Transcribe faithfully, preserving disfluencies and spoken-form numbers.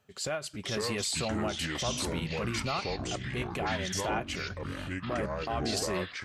success because he has so much club speed, but he's not a big guy in stature. But obviously